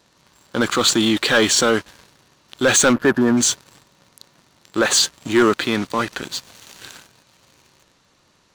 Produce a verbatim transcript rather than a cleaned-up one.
and across the U K, so less amphibians, less European vipers.